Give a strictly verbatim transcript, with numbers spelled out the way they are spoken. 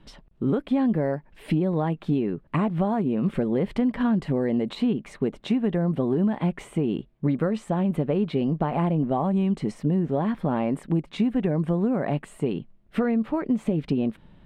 Look younger, feel like you. Add volume for lift and contour in the cheeks with Juvederm Voluma X C. Reverse signs of aging by adding volume to smooth laugh lines with Juvederm Volure X C. For important safety information,